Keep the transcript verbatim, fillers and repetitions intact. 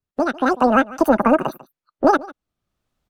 目が暗いというのはケチな心のことです。目が